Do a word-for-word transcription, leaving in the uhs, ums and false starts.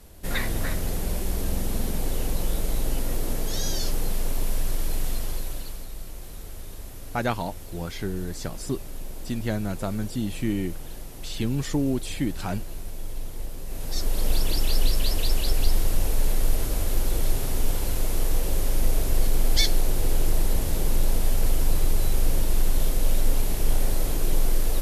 大家好，我是小四。今天呢，咱们继续评书趣谈。